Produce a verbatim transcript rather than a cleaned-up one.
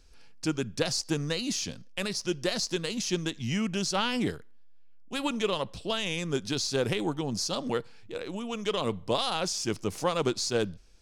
to the destination, and it's the destination that you desire. We wouldn't get on a plane that just said, hey, we're going somewhere. We wouldn't get on a bus if the front of it said,